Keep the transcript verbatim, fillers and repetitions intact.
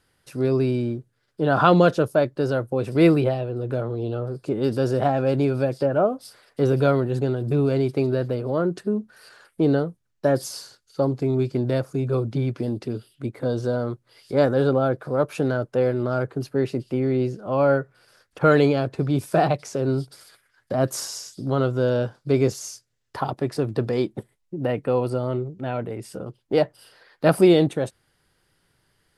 It's really, you know, how much effect does our voice really have in the government? You know, K- does it have any effect at all? Is the government just gonna do anything that they want to? You know, that's something we can definitely go deep into because, um, yeah, there's a lot of corruption out there and a lot of conspiracy theories are turning out to be facts, and that's one of the biggest topics of debate that goes on nowadays. So, yeah, definitely interesting.